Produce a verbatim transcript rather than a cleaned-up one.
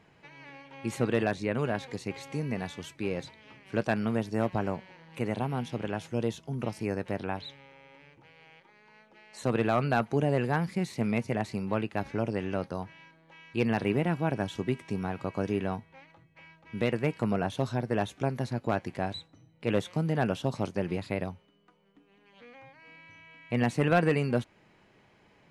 y sobre las llanuras que se extienden a sus pies flotan nubes de ópalo que derraman sobre las flores un rocío de perlas. Sobre la onda pura del Ganges se mece la simbólica flor del loto, y en la ribera guarda su víctima el cocodrilo, verde como las hojas de las plantas acuáticas que lo esconden a los ojos del viajero. En las selvas del Indostán